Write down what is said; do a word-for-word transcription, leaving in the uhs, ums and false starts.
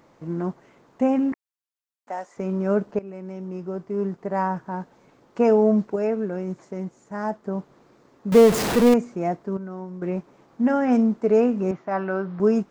eterno. Ten cuenta, Señor, que el enemigo te ultraja, que un pueblo insensato desprecia tu nombre. No entregues a los buitres